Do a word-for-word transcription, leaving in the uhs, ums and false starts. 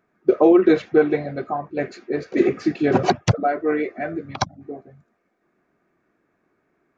The oldest building in the complex is the Executive, the Library and the Museum building.